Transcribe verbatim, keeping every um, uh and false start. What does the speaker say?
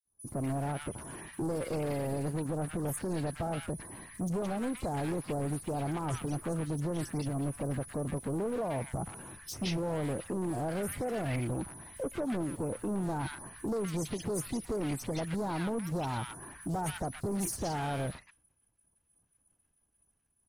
camerato le, eh, le congratulazioni da parte di Giovane Italia, e quale dichiara: Malta, una cosa del genere si dobbiamo mettere d'accordo con l'Europa, ci vuole un referendum, e comunque una legge su questi temi ce l'abbiamo già, basta pensare